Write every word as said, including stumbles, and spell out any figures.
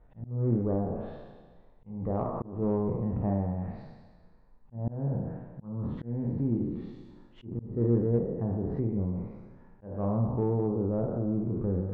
and we rest in doubtful joy and past. And when the stream ceased, she considered it as a signal that Valancourt was about to leave the prison.